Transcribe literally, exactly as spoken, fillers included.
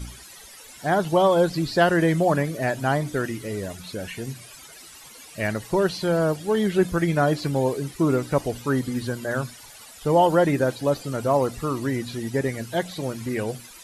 as well as the Saturday morning at nine thirty a m session. And, of course, uh, we're usually pretty nice, and we'll include a couple freebies in there. So already that's less than a dollar per read, so you're getting an excellent deal.